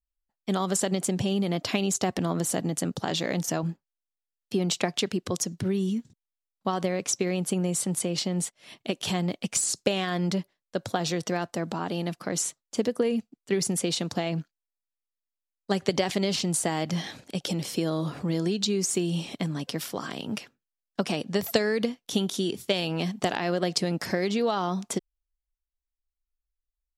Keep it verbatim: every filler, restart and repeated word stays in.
and all of a sudden it's in pain, and a tiny step and all of a sudden it's in pleasure. And so if you instruct your people to breathe while they're experiencing these sensations, it can expand the pleasure throughout their body. And of course, typically through sensation play, like the definition said, it can feel really juicy and like you're flying. Okay, the third kinky thing that I would like to encourage you all to